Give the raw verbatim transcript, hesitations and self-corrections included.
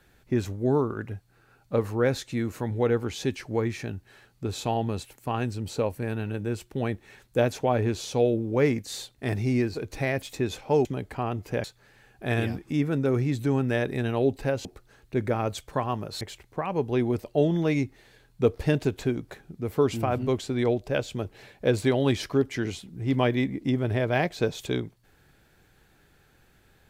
his word of rescue from whatever situation the psalmist finds himself in. And at this point, that's why his soul waits, and he has attached his hope in context. And yeah. even though he's doing that in an Old Testament to God's promise, probably with only the Pentateuch, the first five mm-hmm. books of the Old Testament, as the only scriptures he might e- even have access to.